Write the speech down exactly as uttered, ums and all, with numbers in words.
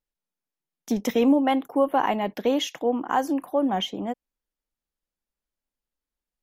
Die Drehmomentkurve einer Drehstrom-Asynchronmaschine